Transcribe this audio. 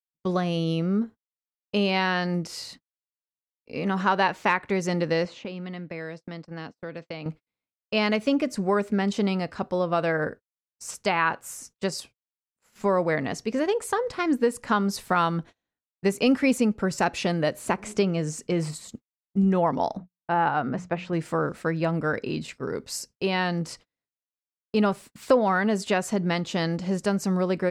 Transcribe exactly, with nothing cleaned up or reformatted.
blame and, you know, how that factors into this shame and embarrassment and that sort of thing. And I think it's worth mentioning a couple of other stats just for awareness, because I think sometimes this comes from this increasing perception that sexting is is normal, um, especially for, for younger age groups. And, you know, Thorne, as Jess had mentioned, has done some really great